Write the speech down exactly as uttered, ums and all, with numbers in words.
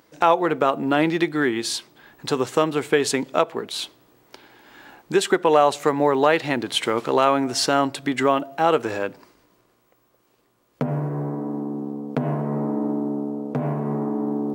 outward about ninety degrees until the thumbs are facing upwards. This grip allows for a more light-handed stroke, allowing the sound to be drawn out of the head.